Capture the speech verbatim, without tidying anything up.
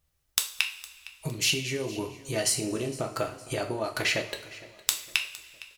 Omushaija ogu yatsingura empaka yaaba owa kashatu